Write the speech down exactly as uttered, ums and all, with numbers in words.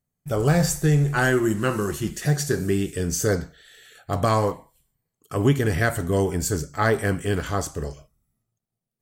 The last thing I remember, he texted me and said about a week and a half ago and says, I am in hospital.